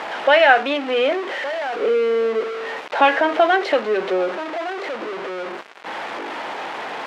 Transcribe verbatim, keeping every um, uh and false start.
Bayağı bildiğin e, Tarkan falan çalıyordu.